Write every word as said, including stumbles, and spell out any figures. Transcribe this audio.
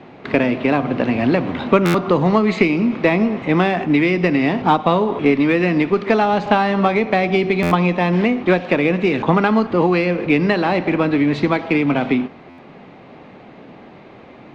කරයි කියලා අපිට දැනගන්න ලැබුණා. पण මොත් ඔහොම විසින් දැන් එම නිවේදනය ආපහු ඒ නිවේදනය නිකුත් කළ අවස්ථාවෙන් වගේ පැය කිහිපයකින් මම හිතන්නේ ඉවත් කරගෙන තියෙනවා. කොහොම නමුත් ඔහු ඒ ගෙන්නලා ඒ පිළිබඳව විමසීමක් කිරීමට අපි